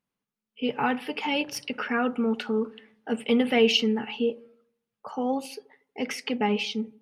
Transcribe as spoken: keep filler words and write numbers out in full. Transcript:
He advocates a crowd model of innovation that he calls excubation.